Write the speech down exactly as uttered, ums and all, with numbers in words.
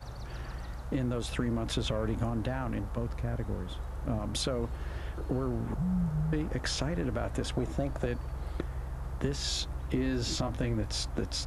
in those three months has already gone down in both categories. Um, so we're really excited about this. We think that this is something that's that's